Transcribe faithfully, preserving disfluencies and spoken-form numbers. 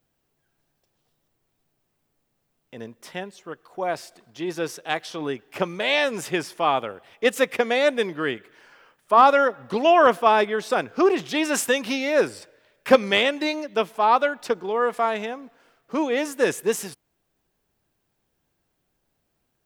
An intense request, Jesus actually commands his Father. It's a command in Greek. Father, glorify your Son. Who does Jesus think he is? Commanding the Father to glorify him? Who is this? This is